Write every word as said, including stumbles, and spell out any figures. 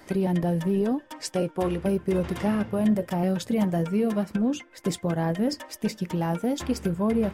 τριάντα δύο, στα υπόλοιπα υπηρετικά από έντεκα έως τριάντα δύο βαθμούς, στις Ποράδες, στις Κυκλάδες και στη Βόρεια